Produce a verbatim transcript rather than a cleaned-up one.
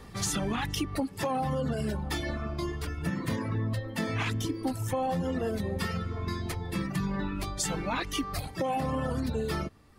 So I keep on falling, I keep on falling, so I keep on falling.